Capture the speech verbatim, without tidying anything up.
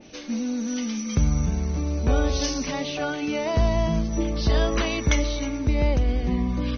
我睁开双眼，想没在身边，